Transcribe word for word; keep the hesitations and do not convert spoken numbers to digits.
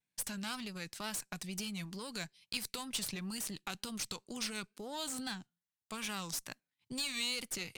останавливает вас от ведения блога, и в том числе мысль о том, что уже поздно, пожалуйста, не верьте